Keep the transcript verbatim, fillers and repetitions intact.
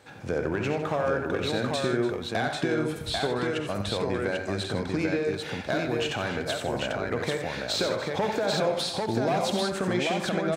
The original card the original goes, card into goes active into storage active until storage the event is completed, is completed, at which time it's formatted. Time okay, it's formatted. So okay. hope that helps. Hope that Lots helps. more information Lots coming more up.